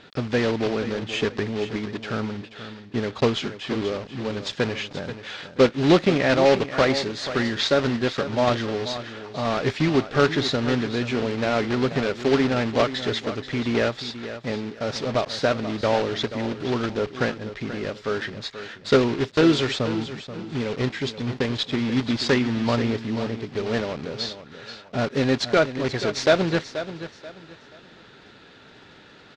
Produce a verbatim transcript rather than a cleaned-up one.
available, and then shipping will be determined, you know, closer to uh, when it's finished then. But looking at all the prices for your seven different modules, uh, if you would purchase them individually now, you're looking at forty-nine bucks just for the P D Fs, and uh, about seventy dollars if you would order the print and P D F versions. So if those are some, you know, interesting things to you, you'd be saving money if you wanted to go in on this. Uh, and it's got, like I said, seven different